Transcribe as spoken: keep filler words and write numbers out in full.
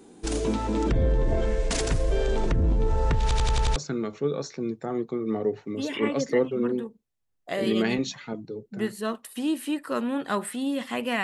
اصلا المفروض اصلا التعامل يكون بالمعروف، في والمس- حاجة والاصل تانية برضه ان برضو آه ان ما يعني يهينش حد وبتاع. بالظبط، في في قانون او في حاجة